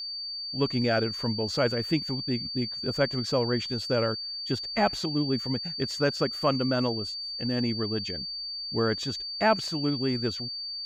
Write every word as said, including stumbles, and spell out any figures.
looking at it from both sides. I think the, the, the effective accelerationists that are just absolutely from it's that's like fundamentalists in any religion, where it's just absolutely this